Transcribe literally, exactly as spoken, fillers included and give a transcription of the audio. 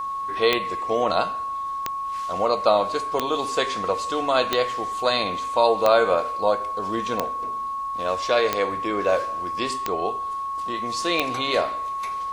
prepared the corner, and what I've done, I've just put a little section, but I've still made the actual flange fold over like original. Now I'll show you how we do it with this door. You can see in here,